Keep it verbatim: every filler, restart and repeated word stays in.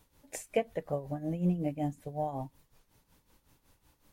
skeptical when leaning against the wall.